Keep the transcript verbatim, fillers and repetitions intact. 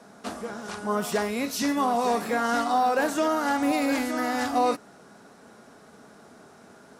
ما شهید چیم آخر آرزو همینه.